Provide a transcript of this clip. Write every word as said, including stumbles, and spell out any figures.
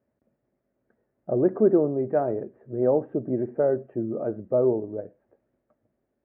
A liquid-only diet may also be referred to as bowel rest.